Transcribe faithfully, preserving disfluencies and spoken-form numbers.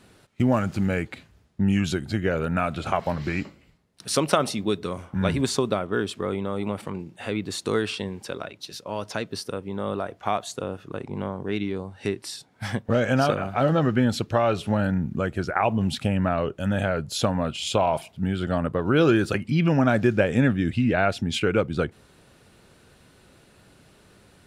he wanted to make music together, not just hop on a beat? Sometimes he would, though. Mm. Like, he was so diverse, bro. You know, he went from heavy distortion to, like, just all type of stuff, you know, like pop stuff, like, you know, radio hits. Right. And so, I, I remember being surprised when, like, his albums came out and they had so much soft music on it. But really, it's like, even when I did that interview, he asked me straight up, he's like,